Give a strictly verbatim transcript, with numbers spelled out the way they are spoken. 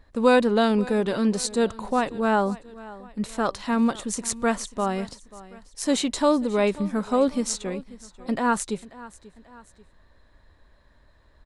The word alone Gerda understood quite well, and felt how much was expressed by it. So she told the raven her whole history, and asked if